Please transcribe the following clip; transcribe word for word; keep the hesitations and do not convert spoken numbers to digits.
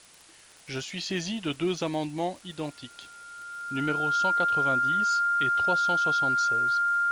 Je suis saisi de deux amendements identiques, numéros cent quatre-vingt-dix et trois cent soixante-seize.